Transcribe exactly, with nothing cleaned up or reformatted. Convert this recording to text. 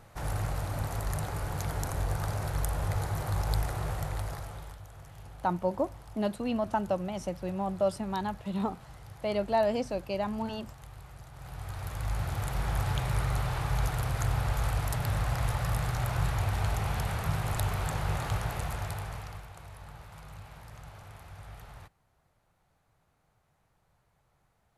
Tampoco, no estuvimos tantos meses, estuvimos dos semanas, pero, pero claro, es eso, que era muy...